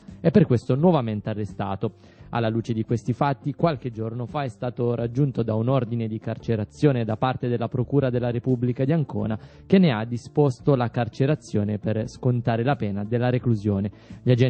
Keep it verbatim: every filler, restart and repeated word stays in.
È per questo nuovamente arrestato. Alla luce di questi fatti, qualche giorno fa è stato raggiunto da un ordine di carcerazione da parte della Procura della Repubblica di Ancona, che ne ha disposto la carcerazione per scontare la pena della reclusione. Gli agenti